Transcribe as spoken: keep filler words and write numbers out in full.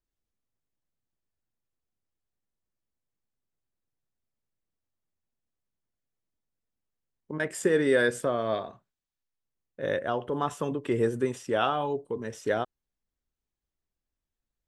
Como é que seria essa é, automação do quê? Residencial, comercial?